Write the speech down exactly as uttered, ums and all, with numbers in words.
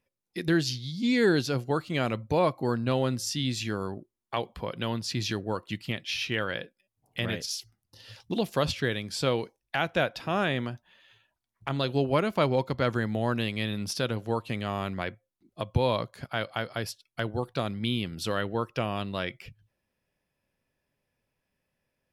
there's years of working on a book where no one sees your output, no one sees your work, you can't share it. And right. it's a little frustrating. So at that time, I'm like, well, what if I woke up every morning and instead of working on my a book, I, I, I, I worked on memes, or I worked on like